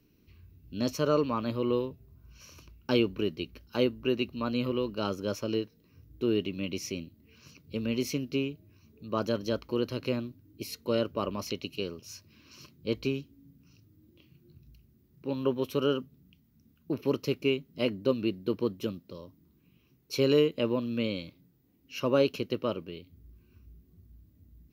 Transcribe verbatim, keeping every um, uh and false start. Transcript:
Natural মানে হলো আয়ুর্বেদিক। আয়ুর্বেদিক মানে হলো গাছগাছালির তৈরি মেডিসিন। এই মেডিসিনটি বাজারজাত করে থাকেন স্কয়ার ফার্মাসিউটিক্যালস। এটি পনেরো বছরের উপর থেকে একদম বৃদ্ধ পর্যন্ত ছেলে এবং মেয়ে সবাই খেতে পারবে।